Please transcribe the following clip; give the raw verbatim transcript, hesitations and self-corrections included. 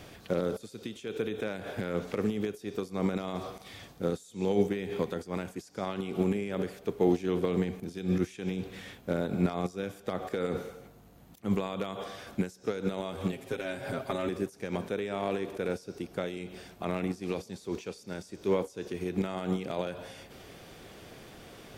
Co se týče tedy té první věci, to znamená smlouvy o takzvané fiskální unii, abych to použil velmi zjednodušený název, tak vláda dnes projednala některé analytické materiály, které se týkají analýzy vlastně současné situace těch jednání, ale